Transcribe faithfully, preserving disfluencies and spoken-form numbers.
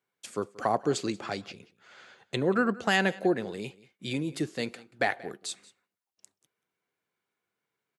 for proper sleep hygiene. In order to plan accordingly, you need to think backwards.